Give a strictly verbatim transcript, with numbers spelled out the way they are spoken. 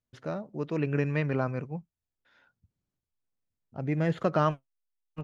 उसका, वो तो लिंक्डइन में मिला मेरे को। अभी मैं उसका काम